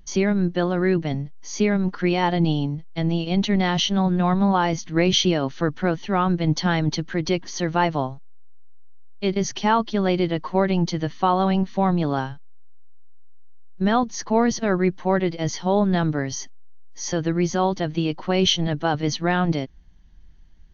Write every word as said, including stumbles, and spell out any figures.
serum bilirubin, serum creatinine, and the international normalized ratio for prothrombin time to predict survival. It is calculated according to the following formula. MELD scores are reported as whole numbers, so the result of the equation above is rounded.